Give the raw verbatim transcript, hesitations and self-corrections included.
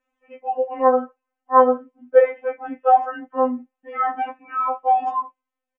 People are, are basically suffering from fear of missing out on